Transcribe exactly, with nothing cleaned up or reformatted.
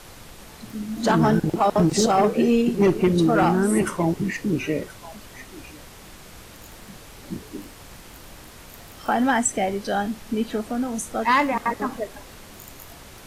جهان پادشاهی تو راست. خاموش میشه. خانم عسکری جان میکروفون استاد. بله